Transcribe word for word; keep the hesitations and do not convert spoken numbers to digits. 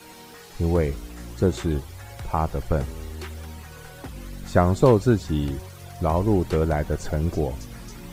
因为这是他的份。享受自己劳碌得来的成果，